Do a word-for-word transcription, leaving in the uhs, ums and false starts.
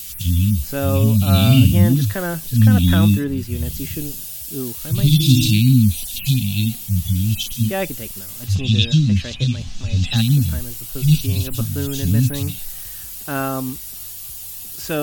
So uh, again, just kind of just kind of pound through these units. You shouldn't. Ooh, I might be. Yeah, I can take them out. I just need to make sure I hit my my attack this time as opposed to being a buffoon and missing. Um. So